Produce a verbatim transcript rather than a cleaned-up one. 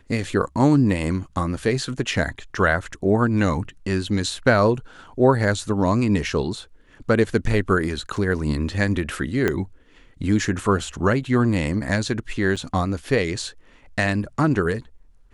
If your own name on the face of the check, draft, or note is misspelled or has the wrong initials, but if the paper is clearly intended for you, you should first write your name as it appears on the face and under it,